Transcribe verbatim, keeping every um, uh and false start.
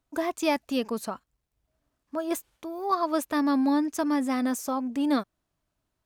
गाँ च्यातिएको छ। म यस्तो अवस्थामा मञ्चमा जान सक्दिनँ।